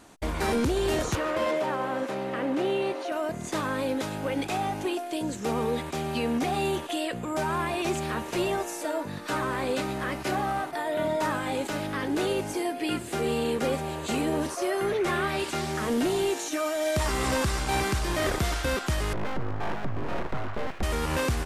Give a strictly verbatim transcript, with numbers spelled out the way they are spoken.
I need your love, I need your time. When everything's wrong, you make it right. I feel so high, I go alive. I need to be free with you tonight. I need your love.